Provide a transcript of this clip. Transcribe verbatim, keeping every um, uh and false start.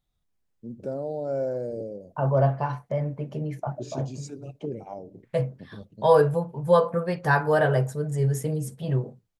Então, é, Agora, café não tem que me falar. você disse ser natural. Ó, eu vou, vou aproveitar agora, Alex, vou dizer, você me inspirou.